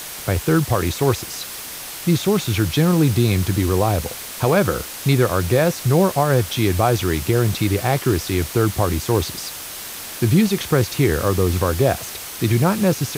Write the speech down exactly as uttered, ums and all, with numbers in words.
by third-party sources. These sources are generally deemed to be reliable. However, neither our guests nor R F G Advisory guarantee the accuracy of third-party sources. The views expressed here are those of our guest. They do not necessarily